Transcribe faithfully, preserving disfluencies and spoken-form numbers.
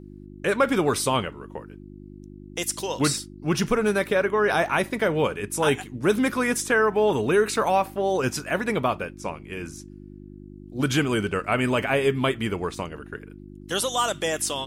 It might be the worst song ever recorded. It's close. Would Would you put it in that category? I, I think I would. It's like I, rhythmically, it's terrible. The lyrics are awful. It's everything about that song is legitimately the dirt. I mean, like I, it might be the worst song ever created. There's a lot of bad songs